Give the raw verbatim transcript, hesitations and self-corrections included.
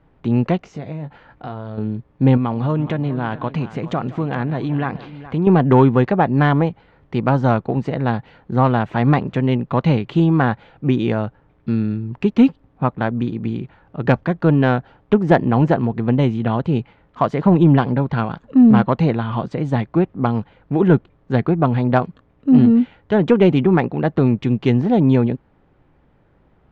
tính cách sẽ ờ, mềm mỏng hơn, cho nên là có thể sẽ chọn phương án là im lặng. Thế nhưng mà đối với các bạn nam ấy thì bao giờ cũng sẽ là do là phái mạnh, cho nên có thể khi mà bị ờ, ừm, kích thích hoặc là bị bị ờ, gặp các cơn ờ, tức giận, nóng giận một cái vấn đề gì đó thì họ sẽ không im lặng đâu Thảo ạ. Ừ. Mà có thể là họ sẽ giải quyết bằng vũ lực, giải quyết bằng hành động. Ừ. Ừ. Tức là trước đây thì Đức Mạnh cũng đã từng chứng kiến rất là nhiều những